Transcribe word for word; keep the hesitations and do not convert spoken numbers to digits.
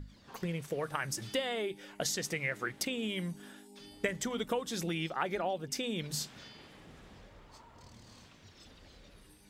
cleaning four times a day, assisting every team. Then two of the coaches leave. I get all the teams.